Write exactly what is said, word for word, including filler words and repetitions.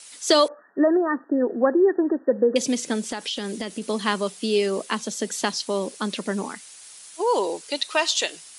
So let me ask you, what do you think is the biggest misconception that people have of you as a successful entrepreneur? Oh, good question.